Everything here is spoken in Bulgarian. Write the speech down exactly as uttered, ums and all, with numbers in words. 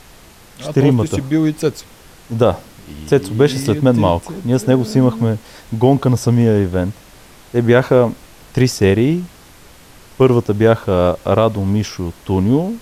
Четиримата. А, ти си бил и Цецо. Да. Цецо беше след мен малко. Ние с него си имахме гонка на самия ивент. Те бяха три серии. Първата бяха Радо, Мишо, Тунио.